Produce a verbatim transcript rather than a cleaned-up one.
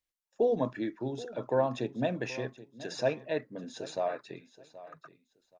Former pupils are granted membership to Saint Edmund's Society.